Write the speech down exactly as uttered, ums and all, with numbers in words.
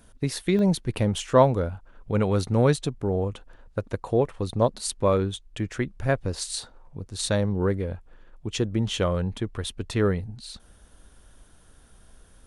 These feelings became stronger when it was noised abroad that the court was not disposed to treat Papists with the same rigour which had been shown to Presbyterians.